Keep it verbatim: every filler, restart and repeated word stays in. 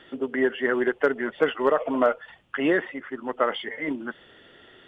المندوبيه الجهويه للتربيه نسجلوا رقم قياسي في المترشحين